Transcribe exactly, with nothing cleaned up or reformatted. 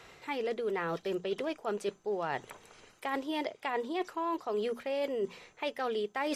ให้ฤดูหนาวเต็มไปด้วยความเจ็บปวดการเฮียการเฮียข้องของยูเครนให้เกาหลีใต้